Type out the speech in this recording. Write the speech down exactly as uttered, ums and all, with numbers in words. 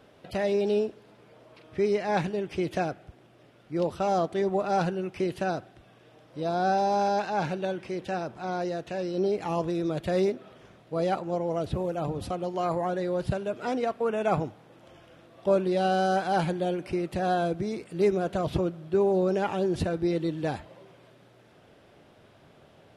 في أهل الكتاب، يخاطب أهل الكتاب: يا أهل الكتاب، آيتين عظيمتين، ويأمر رسوله صلى الله عليه وسلم أن يقول لهم: قل يا أهل الكتاب لم تصدون عن سبيل الله.